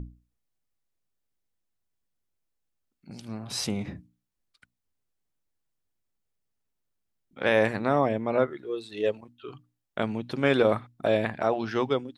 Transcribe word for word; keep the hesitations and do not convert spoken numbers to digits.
Hum, Sim. É, não, é maravilhoso e é muito, é muito melhor. É, ah, o jogo é muito